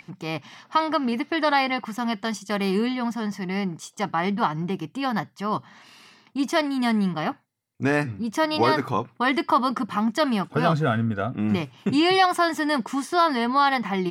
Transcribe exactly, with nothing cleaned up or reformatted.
이렇게 황금 미드필더 라인을 구성했던 시절의 이을용 선수는 진짜 말도 안 되게 뛰어났죠. 이천이 년인가요? 네. 이천이 년 월드컵. 월드컵은 그 방점이었고요. 화장실 아닙니다. 음. 네. 이을용 선수는 구수한 외모와는 달리